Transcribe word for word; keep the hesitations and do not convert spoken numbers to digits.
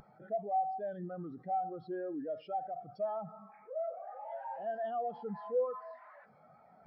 A couple outstanding members of Congress here. We got Shaka Fattah and Allison Schwartz.